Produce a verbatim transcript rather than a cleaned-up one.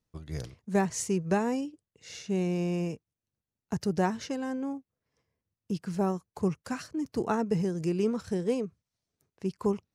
מגיע לו. והסיבה היא שהתודעה שלנו היא כבר כל כך נטועה בהרגלים אחרים, והיא כל